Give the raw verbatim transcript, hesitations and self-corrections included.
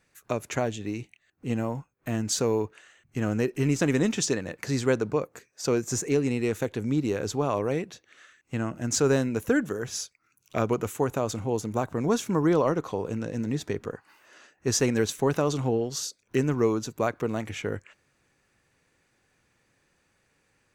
of tragedy, you know, and so, you know, and, they, and he's not even interested in it because he's read the book. So it's this alienating effect of media as well, right? You know, and so then the third verse uh, about the four thousand holes in Blackburn was from a real article in the in the newspaper. It's saying there's four thousand holes in the roads of Blackburn, Lancashire.